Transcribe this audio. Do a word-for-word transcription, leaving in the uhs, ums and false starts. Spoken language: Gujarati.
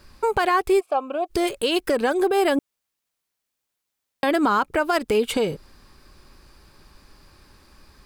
પરંપરાથી સમૃદ્ધ એક રંગબેરંગી ક્ષણમાં પ્રવર્તે છે.